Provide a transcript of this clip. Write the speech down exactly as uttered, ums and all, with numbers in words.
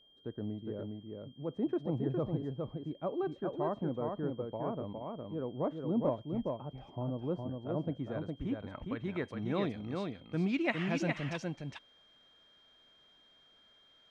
Sticker Media. Sticker Media. What's interesting, What's here, interesting though, is, is the outlets the you're outlets talking you're about here at the bottom, bottom, you know, Rush you know, Limbaugh, Limbaugh gets a ton of listeners. I don't think he's at his peak now, but he gets millions. Millions. The media hasn't hasn't.